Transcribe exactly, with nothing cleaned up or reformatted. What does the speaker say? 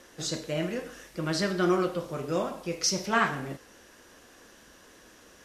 Το Σεπτέμβριο και μαζεύονταν όλο το χωριό και ξεφλάγανε.